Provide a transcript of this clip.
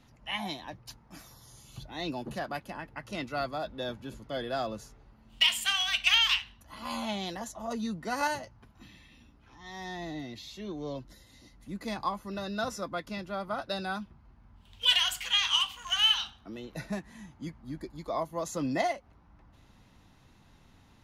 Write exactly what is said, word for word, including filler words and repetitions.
Dang, I, I ain't gonna cap. I can't. I, I can't drive out there just for thirty dollars. That's all I got. Dang, that's all you got. Dang, shoot. Well, if you can't offer nothing else up, I can't drive out there now. What else could I offer up? I mean, you you could you could offer up some neck.